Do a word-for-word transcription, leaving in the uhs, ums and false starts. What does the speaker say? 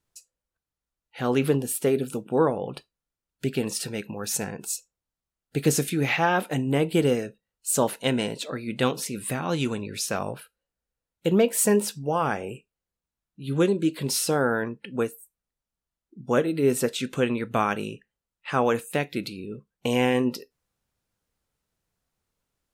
Hell, even the state of the world begins to make more sense. Because if you have a negative self-image or you don't see value in yourself, it makes sense why you wouldn't be concerned with what it is that you put in your body, how it affected you, and